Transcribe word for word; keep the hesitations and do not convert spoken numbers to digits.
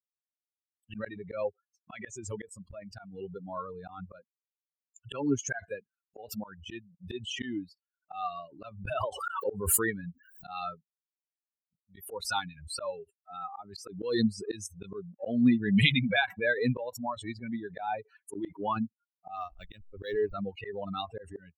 and ready to go. My guess is he'll get some playing time a little bit more early on, but don't lose track that Baltimore did, did choose uh, Lev Bell over Freeman uh, before signing him. So uh, obviously Williams is the only remaining back there in Baltimore, so he's going to be your guy for week one uh, against the Raiders. I'm okay rolling him out there if you're in a